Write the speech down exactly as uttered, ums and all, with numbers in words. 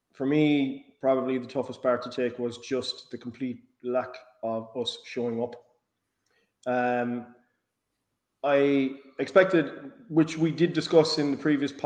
for me, probably the toughest part to take was just the complete lack of us showing up. Um, I expected, which we did discuss in the previous